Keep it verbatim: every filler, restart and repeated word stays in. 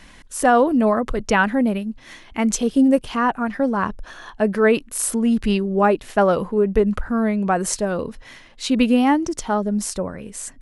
So Nora put down her knitting, and taking the cat on her lap, a great sleepy white fellow who had been purring by the stove, she began to tell them stories.